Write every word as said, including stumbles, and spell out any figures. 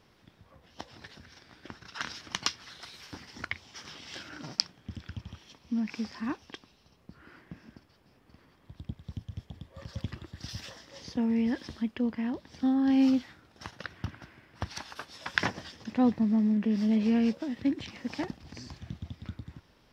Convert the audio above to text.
Like his hat. Sorry, that's my dog outside. I told my mum I'm doing a video, but I think she forgets.